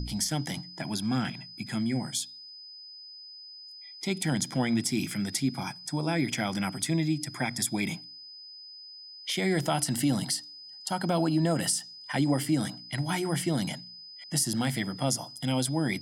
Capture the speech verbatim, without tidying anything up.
making something that was mine become yours. Take turns pouring the tea from the teapot to allow your child an opportunity to practice waiting. Share your thoughts and feelings. Talk about what you notice, how you are feeling, and why you are feeling it. This is my favorite puzzle, and I was worried